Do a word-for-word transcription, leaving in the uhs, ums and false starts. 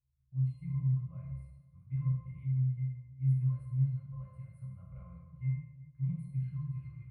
Учтиво улыбаясь, в белом переднике и с белоснежным полотенцем на правой руке, к ним спешил дежуривший